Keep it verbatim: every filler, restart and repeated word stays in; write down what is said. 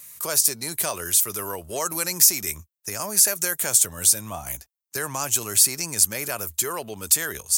Quested new colors for their award-winning seating, they always have their customers in mind. Their modular seating is made out of durable materials